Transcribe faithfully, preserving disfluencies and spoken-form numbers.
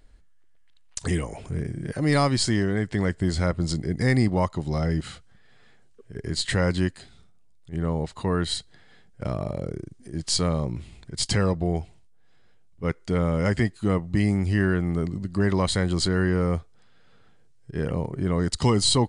you know, I mean, obviously, if anything like this happens in, in any walk of life, it's tragic. You know, of course, uh, it's um, it's terrible. But uh, I think uh, being here in the, the greater Los Angeles area, you know, you know, it's close, it's so